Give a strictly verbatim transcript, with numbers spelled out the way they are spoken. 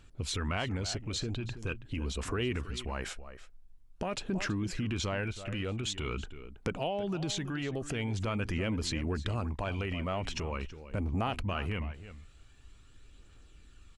Of Sir Magnus it was hinted that he was afraid of his wife. But in truth he desired it to be understood that all the disagreeable things done at the embassy were done by Lady Mountjoy, and not by him.